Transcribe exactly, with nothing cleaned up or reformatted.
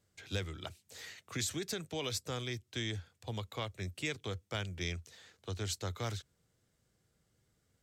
levyllä. Chris Witten puolestaan liittyi Paul McCartneyn kiertuebändiin tuhatyhdeksänsataakahdeksankymmentä